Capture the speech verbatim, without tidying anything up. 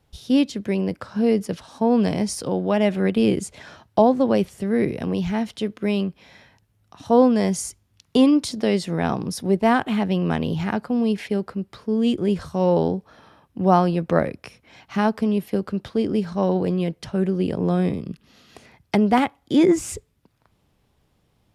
here to bring the codes of wholeness or whatever it is all the way through. And we have to bring wholeness into those realms without having money. How can we feel completely whole while you're broke? How can you feel completely whole when you're totally alone? And that is